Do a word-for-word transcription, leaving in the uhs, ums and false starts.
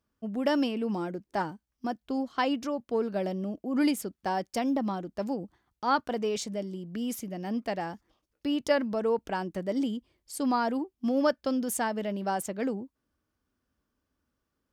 ಬುಡಮೇಲು ಮಾಡುತ್ತಾ ಮತ್ತು ಹೈಡ್ರೋಪೋಲ್ಗಳನ್ನು ಉರುಳಿಸುತ್ತಾ ಚಂಡಮಾರುತವು ಆ ಪ್ರದೇಶದಲ್ಲಿ ಬೀಸಿದ ನಂತರ ಪೀಟರ್‌ಬರೋ ಪ್ರಾಂತದಲ್ಲಿ ಸುಮಾರು ಮೂವತ್ತೊಂದು ಸಾವಿರ ನಿವಾಸಗಳು